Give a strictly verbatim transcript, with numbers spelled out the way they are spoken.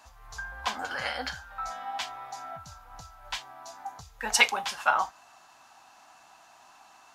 on the lid. I'm going to take Winterfell.